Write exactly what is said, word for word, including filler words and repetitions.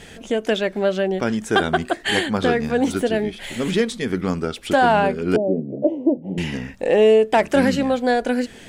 Ja też jak marzenie. Pani ceramik, jak marzenie. Tak, pani ceramik. No wdzięcznie wyglądasz przy tak, tym lepieniu. Tak, trochę się można, trochę